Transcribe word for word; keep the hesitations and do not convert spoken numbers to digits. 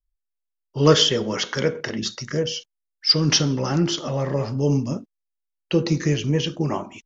Les seues característiques són semblants a l'arròs bomba, tot i que és més econòmic.